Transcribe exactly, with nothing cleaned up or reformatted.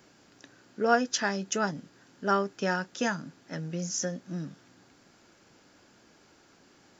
Loy Chye Chuan, Low Thia Khiang and Vincent Ng.